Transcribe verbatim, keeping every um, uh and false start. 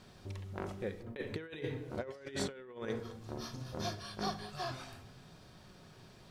Okay, get ready. I've already started rolling.